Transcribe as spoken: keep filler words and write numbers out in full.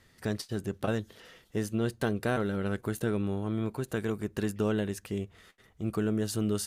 canchas de pádel. Es, no es tan caro, la verdad, cuesta como, a mí me cuesta creo que tres dólares, que en Colombia son dos